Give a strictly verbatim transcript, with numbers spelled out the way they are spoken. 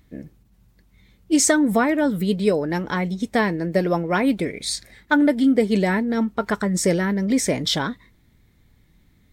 Isang viral video ng alitan ng dalawang riders ang naging dahilan ng pagkakansela ng lisensya